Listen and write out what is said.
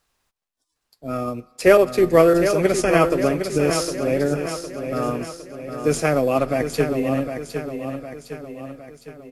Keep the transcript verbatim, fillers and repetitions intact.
Um, Tale of Two Brothers, I'm going to send out the link to this later. Um, this had a lot of activity in it.